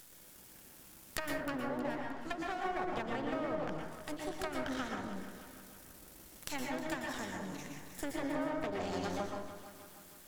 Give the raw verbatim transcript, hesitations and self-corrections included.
กลางคันแล้วนะไม่ใช่ว่าแบบยังไม่เลิกอันนี้คือกลางคันแคนเซิลกลางคันคือฉันเลิกไปแล้ว